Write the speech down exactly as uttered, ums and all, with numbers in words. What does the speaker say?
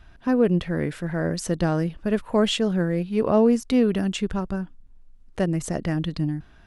"I wouldn't hurry for her," said Dolly, "but of course you'll hurry. You always do, don't you, Papa?" Then they sat down to dinner.